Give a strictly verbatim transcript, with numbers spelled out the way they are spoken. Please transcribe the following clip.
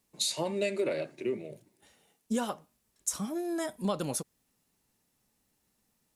さんねんぐらいやってるもう。いやさんねん、まあでもそ